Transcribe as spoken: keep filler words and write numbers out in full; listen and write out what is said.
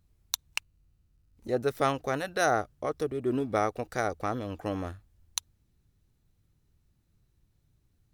Yɛdze frankaa no da a ɔtɔ do aduonu baako kaa Kwame Nkrumah.